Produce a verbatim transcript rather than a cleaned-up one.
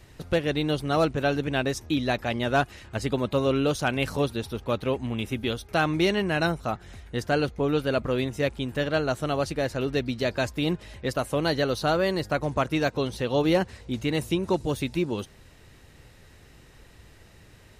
Peguerinos, Navalperal de Pinares y La Cañada, así como todos los anejos de estos cuatro municipios. También en naranja están los pueblos de la provincia que integran la zona básica de salud de Villacastín. Esta zona, ya lo saben, está compartida con Segovia y tiene cinco positivos.